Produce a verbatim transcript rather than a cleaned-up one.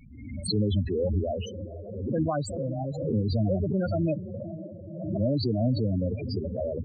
Siinä on isompi ohjaus. Sen vaistoja. Eikö siinä tämmöinen? No on siinä, on siinä merkit sillä tavalla.